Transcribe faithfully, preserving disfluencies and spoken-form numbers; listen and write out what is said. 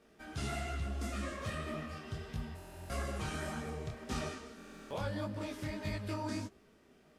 Olho pro infinito e